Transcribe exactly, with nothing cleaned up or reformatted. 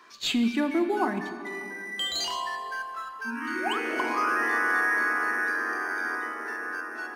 Choose your reward.